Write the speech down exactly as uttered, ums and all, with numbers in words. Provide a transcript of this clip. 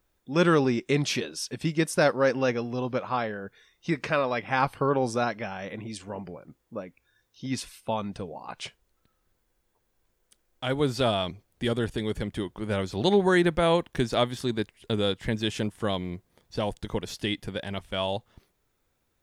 literally inches. If he gets that right leg a little bit higher, he kind of like half hurdles that guy and he's rumbling. Like, he's fun to watch. I was um, the other thing with him too that I was a little worried about, because obviously the uh, the transition from South Dakota State to the N F L,